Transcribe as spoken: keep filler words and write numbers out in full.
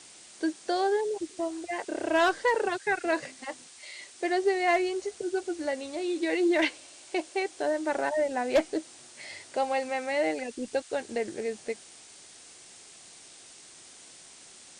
Pues toda la alfombra roja, roja, roja. Pero se veía bien chistoso, pues la niña y lloré y lloré, toda embarrada de labial. Como el meme del gatito con del este